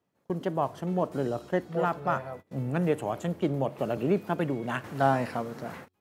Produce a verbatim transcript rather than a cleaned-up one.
คุณจะบอกฉันหมดเลยเหรอเคล็ดลับอ่ะงั้นเดี๋ยวขอฉันกินหมดก่อนแล้วเดี๋ยวรีบเข้าไปดูนะได้ครับอาจารย์